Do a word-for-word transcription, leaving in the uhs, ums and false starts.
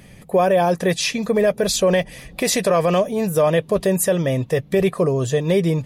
evacuare altre cinquemila persone che si trovano in zone potenzialmente pericolose nei din-